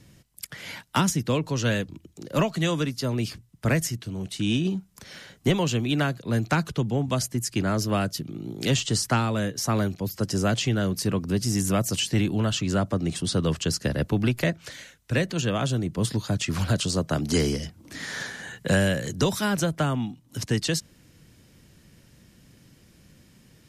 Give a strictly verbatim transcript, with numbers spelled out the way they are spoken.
Asi toľko, že rok neuveriteľných precitnutí nemôžem inak len takto bombasticky nazvať ešte stále sa len v podstate začínajúci rok dvetisícdvadsaťštyri u našich západných susedov v Českej republike, pretože, vážení poslucháči, volá, čo sa tam deje. E, dochádza tam v tej Českej